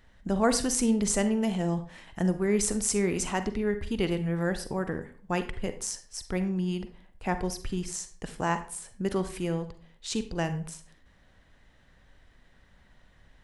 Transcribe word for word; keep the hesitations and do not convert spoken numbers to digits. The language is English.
The horse was seen descending the hill, and the wearisome series had to be repeated in reverse order: White Pits, Spring Mead, Capel's Piece, The Flats, Middlefield, Sheeplands.